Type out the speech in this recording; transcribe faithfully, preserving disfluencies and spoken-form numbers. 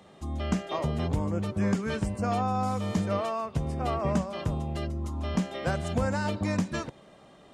All you wanna do is talk, talk, talk. That's when I get to